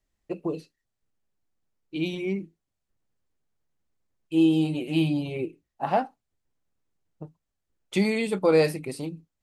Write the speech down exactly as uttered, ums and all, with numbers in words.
Después. Y, y, y, ajá. Sí, se podría decir que sí.